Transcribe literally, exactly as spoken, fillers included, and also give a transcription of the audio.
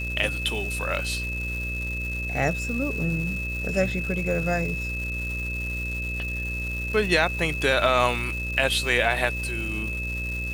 as a tool for us. Absolutely. That's actually pretty good advice. But yeah, I think that um, actually I have to